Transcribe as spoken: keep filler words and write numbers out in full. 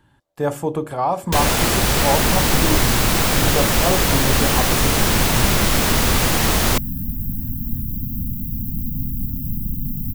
Der Fotograf machte sich auf nach Süden, um das Erdkundige abzubilden.